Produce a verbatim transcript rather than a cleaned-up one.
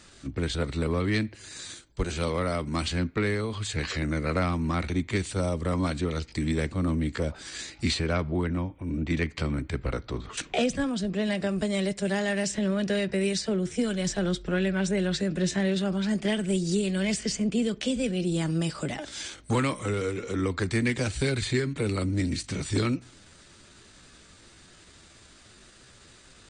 empresas le va bien, pues habrá más empleo, se generará más riqueza, habrá mayor actividad económica y será bueno directamente para todos. Estamos en plena campaña electoral, ahora es el momento de pedir soluciones a los problemas de los empresarios. Vamos a entrar de lleno en este sentido. ¿Qué deberían mejorar? Bueno, eh, lo que tiene que hacer siempre la Administración